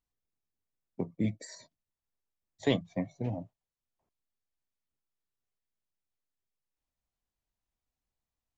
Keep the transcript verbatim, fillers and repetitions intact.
O Pix. Sim, sim, sim.